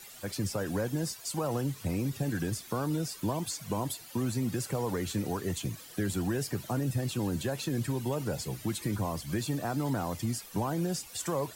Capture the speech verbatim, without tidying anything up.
Infection site redness, swelling, pain, tenderness, firmness, lumps, bumps, bruising, discoloration, or itching. There's a risk of unintentional injection into a blood vessel, which can cause vision abnormalities, blindness, stroke,